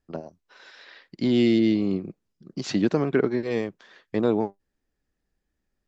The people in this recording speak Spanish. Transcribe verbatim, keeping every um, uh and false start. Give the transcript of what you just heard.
nada. Y, y sí, yo también creo que en algún